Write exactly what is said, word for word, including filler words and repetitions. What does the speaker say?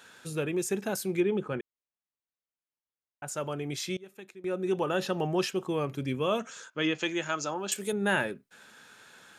داریم یه سری تصمیم گیری میکنیم، عصبانی میشی یه فکری میاد میگه بلندشم با مش بکوبم تو دیوار و یه فکری همزمان بهش میگه نه